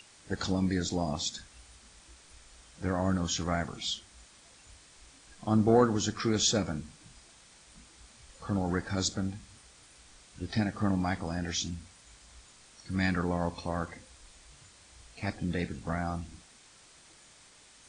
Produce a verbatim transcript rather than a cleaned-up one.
that Columbia is lost. There are no survivors. On board was a crew of seven: Colonel Rick Husband, Lieutenant Colonel Michael Anderson, Commander Laurel Clark, Captain David Brown,